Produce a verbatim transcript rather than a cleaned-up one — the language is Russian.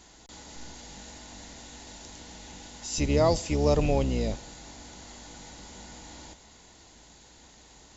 сериал филармония